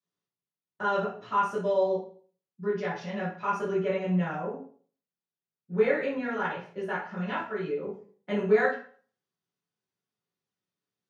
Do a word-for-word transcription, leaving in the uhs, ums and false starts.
of possible rejection, of possibly getting a no. Where in your life is that coming up for you? And where